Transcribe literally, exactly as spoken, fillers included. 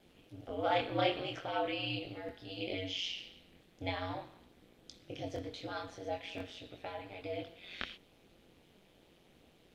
light, lightly cloudy, murky-ish now because of the two ounces extra of super fatting I did.